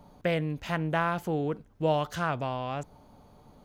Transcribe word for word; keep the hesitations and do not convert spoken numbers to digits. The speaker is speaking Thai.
เป็นแพนด้าฟู้ดวอล์คค่ะบอส